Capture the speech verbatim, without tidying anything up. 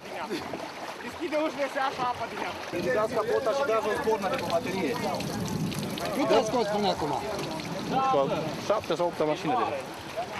Deschide ușile și așa apă din ea. Ridicați capota și dați o zbornă de pe baterie. Cât ați scos până acum? șapte sau opt mașini deja.